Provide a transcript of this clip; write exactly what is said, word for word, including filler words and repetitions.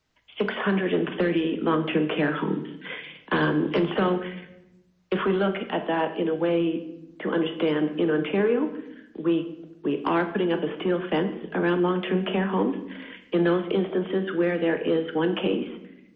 six hundred thirty long-term care homes. Um, and so if we look at that in a way to understand, in Ontario, we we are putting up a steel fence around long-term care homes. In those instances where there is one case